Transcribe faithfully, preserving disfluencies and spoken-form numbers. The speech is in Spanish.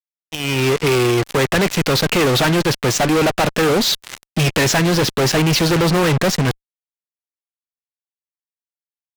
y eh, fue tan exitosa que dos años después salió la parte dos, y tres años después, a inicios de los noventa, si no